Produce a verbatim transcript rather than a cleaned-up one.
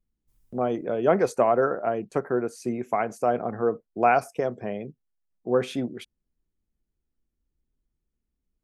my uh, youngest daughter, I took her to see Feinstein on her last campaign, where she